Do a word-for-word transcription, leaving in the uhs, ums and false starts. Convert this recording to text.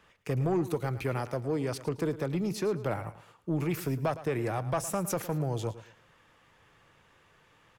che è molto campionata. Voi ascolterete all'inizio del brano un riff di batteria abbastanza famoso.